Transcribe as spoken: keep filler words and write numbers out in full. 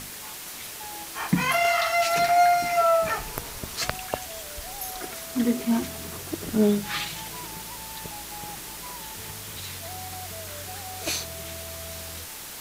देखिए